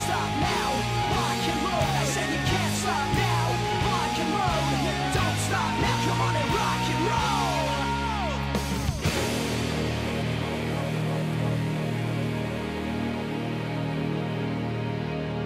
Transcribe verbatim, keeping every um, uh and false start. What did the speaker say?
Stop now, rock and roll. I said you can't stop now, rock and roll. Don't stop now, come on and rock and roll.